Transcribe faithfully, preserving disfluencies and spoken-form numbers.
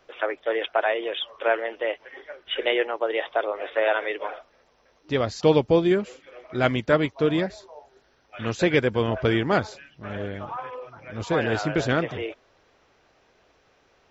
esta victoria es para ellos. Realmente sin ellos no podría estar donde estoy ahora mismo. Llevas todo podios, la mitad victorias. No sé qué te podemos pedir más. Eh, no sé, bueno, es impresionante. Sí.